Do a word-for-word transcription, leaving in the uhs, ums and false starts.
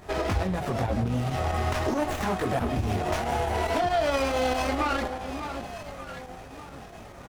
Enough about me. Let's talk about you. Hey, Monica!